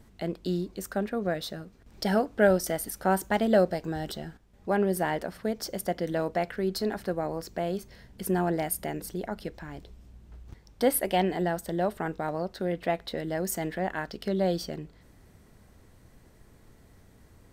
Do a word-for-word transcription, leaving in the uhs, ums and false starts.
and E is controversial. The whole process is caused by the low-back merger, one result of which is that the low-back region of the vowel space is now less densely occupied. This again allows the low front vowel to retract to a low central articulation.